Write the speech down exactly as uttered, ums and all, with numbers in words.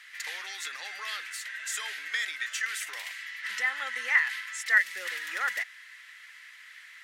totals, and home runs. So many to choose from. Download the app. Start building your bet.